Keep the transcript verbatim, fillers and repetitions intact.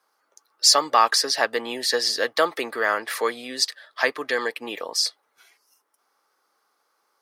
Some boxes have been used as a dumping ground for used hypodermic needles.